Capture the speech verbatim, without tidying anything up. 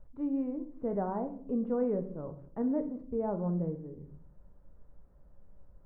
Do you, said I, enjoy yourself, and let this be our rendezvous.